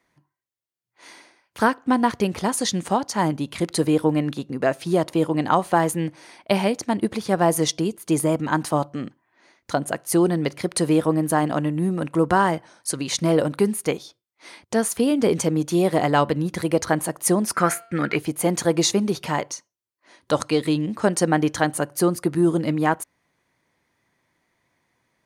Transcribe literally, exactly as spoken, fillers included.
Fragt man nach den klassischen Vorteilen, die Kryptowährungen gegenüber Fiat-Währungen aufweisen, erhält man üblicherweise stets dieselben Antworten. Transaktionen mit Kryptowährungen seien anonym und global, sowie schnell und günstig. Das fehlende Intermediäre erlaube niedrige Transaktionskosten und effizientere Geschwindigkeit. Doch gering konnte man die Transaktionsgebühren im Jahr